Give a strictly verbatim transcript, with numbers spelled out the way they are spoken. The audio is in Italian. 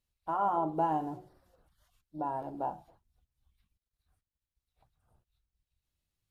Ah, bene, bene, bene.